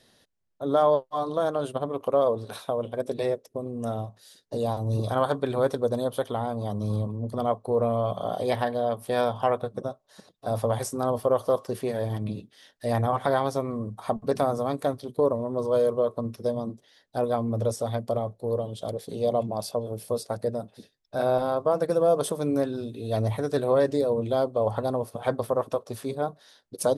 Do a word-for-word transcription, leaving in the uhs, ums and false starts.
لا والله انا مش بحب القراءه وال- او الحاجات اللي هي بتكون آه، يعني انا بحب الهوايات البدنيه بشكل عام، يعني ممكن العب كوره، آه، اي حاجه فيها حركه كده. آه، فبحس ان انا بفرغ طاقتي فيها يعني. يعني اول حاجه مثلا حبيتها زمان كانت الكوره، من وانا صغير بقى كنت دايما ارجع من المدرسه احب العب كوره، مش عارف ايه، العب مع اصحابي في الفسحه كده. آه بعد كده بقى بشوف ان ال... يعني حته الهوايه دي او اللعب او حاجه انا بحب افرغ طاقتي فيها،